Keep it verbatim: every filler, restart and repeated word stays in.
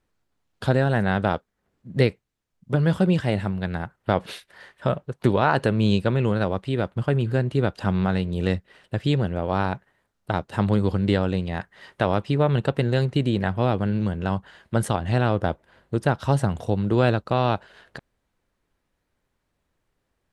เขาเรียกว่าอะไรนะแบบเด็กมันไม่ค่อยมีใครทำกันนะแบบเขาถือว่าอาจจะมีก็ไม่รู้นะแต่ว่าพี่แบบไม่ค่อยมีเพื่อนที่แบบทำอะไรอย่างนี้เลยแล้วพี่เหมือนแบบว่าแบบทำคนอยู่คนเดียวอะไรเงี้ยแต่ว่าพี่ว่ามันก็เป็นเรื่องที่ดีนะเพราะแบบมันเหมือนเรามันสอนให้เราแบบรู้จักเข้าสังคมด้วยแล้วก็